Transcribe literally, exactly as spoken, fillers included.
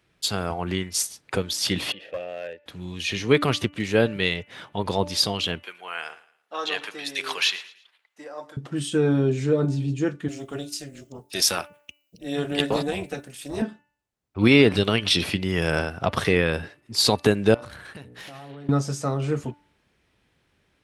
en ligne, s comme style FIFA et tout. J'ai joué quand j'étais plus jeune, mais en grandissant, j'ai un peu moins Ah j'ai un donc peu tu plus es décroché. tu es un peu plus, heu, jeu individuel que jeu collectif, du coup? C'est ça. Et heu, le Et toi? Elden Ring, tu as pu le finir? Oui, Elden Ring, j'ai fini, heu, après, heu, une centaine d'heures. Ah ouais, non, ça c'est un jeu, faut